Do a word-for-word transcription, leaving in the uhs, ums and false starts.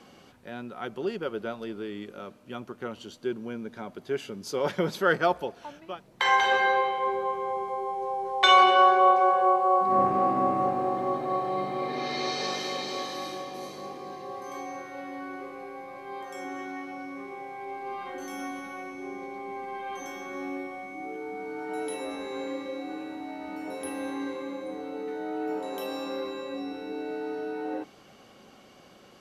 And I believe evidently the uh, young percussionist did win the competition, so it was very helpful. But